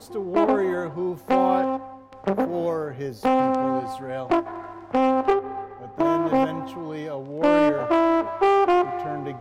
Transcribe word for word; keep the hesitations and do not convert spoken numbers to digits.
Just a warrior who fought for his people Israel, but then eventually a warrior who turned against